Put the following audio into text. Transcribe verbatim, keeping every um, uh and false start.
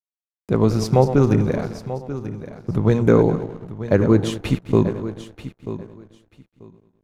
There was a small building there, with a window at which people